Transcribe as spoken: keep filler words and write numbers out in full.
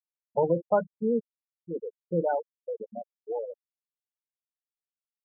Well, the touch is to put out for the next war.